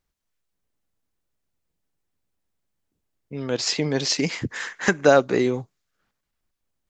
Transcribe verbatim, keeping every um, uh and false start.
ميرسي ميرسي. ده بيو.